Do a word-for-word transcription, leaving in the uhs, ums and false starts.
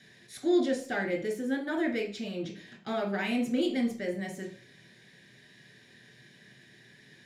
School just started. This is another big change. Uh, Ryan's maintenance business is